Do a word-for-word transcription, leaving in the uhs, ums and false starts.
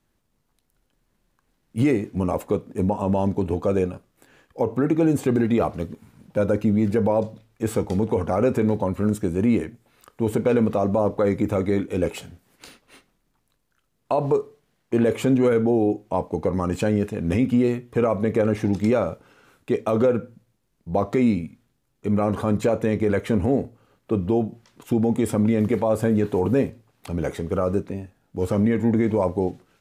ये मुनाफकत, अवाम को धोखा देना और पॉलिटिकल इंस्टेबिलिटी आपने पैदा की हुई। जब आप इस हुकूमत को हटा रहे थे नो कॉन्फिडेंस के ज़रिए, तो उससे पहले मुतालबा आपका एक ही था कि इलेक्शन। अब इलेक्शन जो है वो आपको करवाने चाहिए थे, नहीं किए। फिर आपने कहना शुरू किया कि अगर वाकई इमरान खान चाहते हैं कि इलेक्शन हो तो दो सूबों की असम्बलियाँ इनके पास हैं, ये तोड़ दें, हम इलेक्शन करा देते हैं। वो असम्बलियाँ टूट गई तो आपको